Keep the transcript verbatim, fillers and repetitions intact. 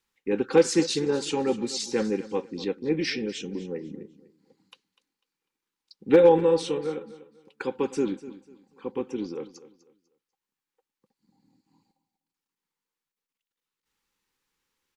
Ya da kaç seçimden sonra bu sistemleri patlayacak? Ne düşünüyorsun bununla ilgili? Ve ondan sonra kapatır, kapatırız artık.